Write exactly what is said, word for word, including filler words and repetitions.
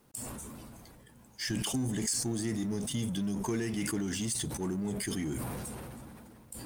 Je trouve l'exposé des motifs de nos collègues écologistes pour le moins curieux.